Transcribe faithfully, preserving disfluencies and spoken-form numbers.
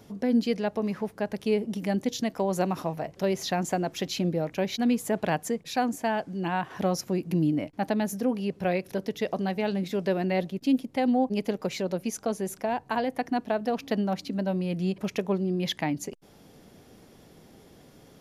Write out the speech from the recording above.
Będzie dla Pomiechówka takie gigantyczne koło zamachowe. To jest szansa na przedsiębiorczość, na miejsca pracy, szansa na rozwój gminy. Natomiast drugi projekt dotyczy odnawialnych źródeł energii. Dzięki temu nie tylko środowisko zyska, ale tak naprawdę oszczędności będą mieli poszczególni mieszkańcy.